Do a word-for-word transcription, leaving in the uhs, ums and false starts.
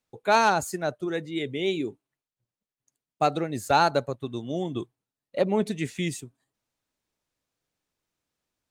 colocar assinatura de e-mail padronizada para todo mundo é muito difícil.